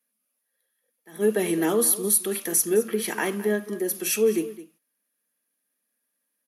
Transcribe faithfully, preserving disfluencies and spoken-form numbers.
Darüber hinaus muss durch das mögliche Einwirken des Beschuldigten